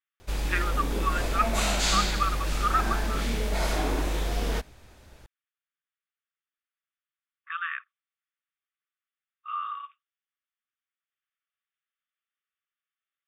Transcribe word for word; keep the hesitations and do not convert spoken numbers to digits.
ايوه. طب هو التعامل معاك بعد ما تتخرج ولا كلام؟ اه.